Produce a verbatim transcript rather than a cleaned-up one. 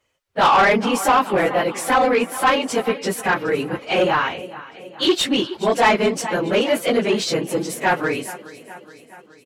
the R and D software that accelerates scientific discovery with A I. Each week, we'll dive into the latest innovations and discoveries,